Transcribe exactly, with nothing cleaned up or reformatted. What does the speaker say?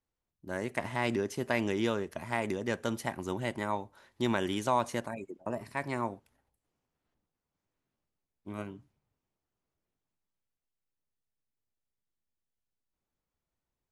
Đấy, cả hai đứa chia tay người yêu thì cả hai đứa đều tâm trạng giống hệt nhau, nhưng mà lý do chia tay thì nó lại khác nhau. Vâng.